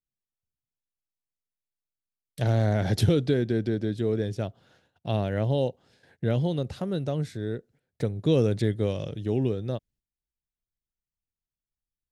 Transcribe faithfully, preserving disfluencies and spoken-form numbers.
哎，就对对对对，就有点像啊。然后，然后呢，他们当时整个的这个游轮呢，